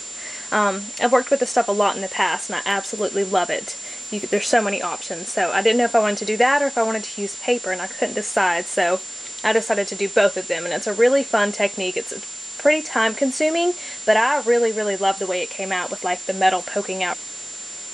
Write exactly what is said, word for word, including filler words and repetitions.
Um, I've worked with this stuff a lot in the past, and I absolutely love it. You, there's so many options, so I didn't know if I wanted to do that or if I wanted to use paper, and I couldn't decide, so I decided to do both of them, and it's a really fun technique. It's pretty time consuming, but I really, really love the way it came out with like the metal poking out.